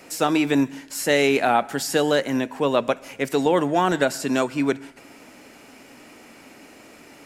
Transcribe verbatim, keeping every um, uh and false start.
Some even say uh, Priscilla and Aquila, but if the Lord wanted us to know, he would